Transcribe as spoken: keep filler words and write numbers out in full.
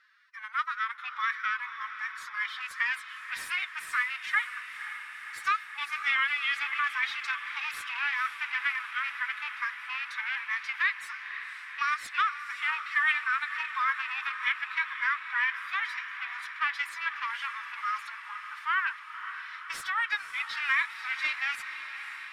And another article by Harding on vaccinations has received the same treatment. Stuff wasn't the only news organisation to pull a story after giving an uncritical platform to an anti-vaxxer. Last month, the Herald carried an article by the Northern Advocate about Brad Foti, who was protesting the closure of the Marsden Point refinery. The story didn't mention that Foti is